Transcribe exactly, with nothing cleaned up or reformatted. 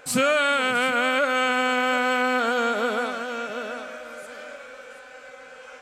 से